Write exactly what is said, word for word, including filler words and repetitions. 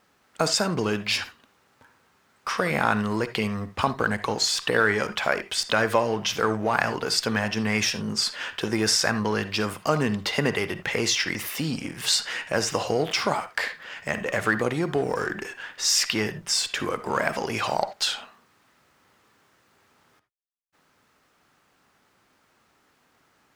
Assemblage. Crayon-licking pumpernickel stereotypes divulge their wildest imaginations to the assemblage of unintimidated pastry thieves as the whole truck and everybody aboard skids to a gravelly halt.